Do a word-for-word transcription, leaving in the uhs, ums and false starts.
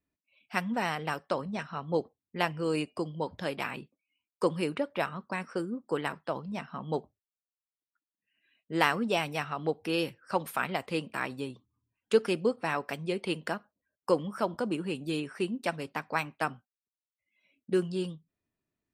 Hắn và lão tổ nhà họ Mục là người cùng một thời đại, cũng hiểu rất rõ quá khứ của lão tổ nhà họ Mục. Lão già nhà họ Mục kia không phải là thiên tài gì, trước khi bước vào cảnh giới thiên cấp, cũng không có biểu hiện gì khiến cho người ta quan tâm. Đương nhiên,